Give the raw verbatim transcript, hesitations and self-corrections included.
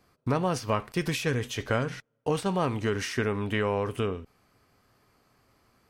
Namaz vakti dışarı çıkar, o zaman görüşürüm diyordu.